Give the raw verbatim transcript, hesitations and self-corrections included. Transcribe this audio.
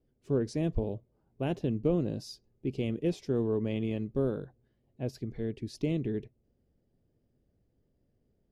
For example, Latin bonus became Istro-Romanian bur, as compared to standard